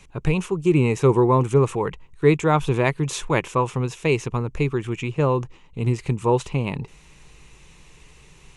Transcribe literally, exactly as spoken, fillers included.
A painful giddiness overwhelmed Villefort. Great drops of acrid sweat fell from his face upon the papers which he held in his convulsed hand.